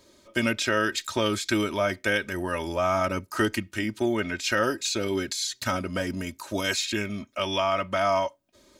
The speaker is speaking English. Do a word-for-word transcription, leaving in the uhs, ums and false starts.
In a church close to it like that, there were a lot of crooked people in the church, so it's kind of made me question a lot about